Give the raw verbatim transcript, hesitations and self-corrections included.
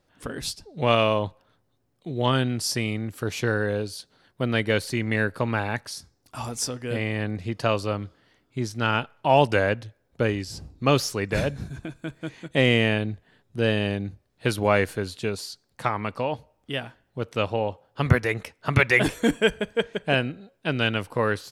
first? Well, one scene for sure is when they go see Miracle Max. Oh, that's so good. And he tells them he's not all dead, but he's mostly dead. And then his wife is just comical. Yeah. With the whole Humperdinck, Humperdinck. and and then, of course,